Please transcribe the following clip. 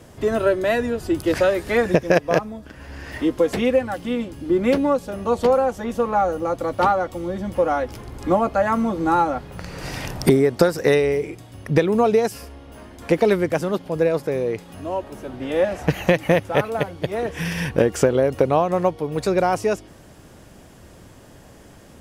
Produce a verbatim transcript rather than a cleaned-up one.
Tiene remedios y que sabe qué, de que nos vamos. Y pues miren, aquí vinimos, en dos horas se hizo la, la tratada, como dicen por ahí. No batallamos nada. Y entonces, eh, del uno al diez, ¿qué calificación nos pondría usted? No, pues el diez. Sala, el diez. Excelente. No, no, no, pues muchas gracias.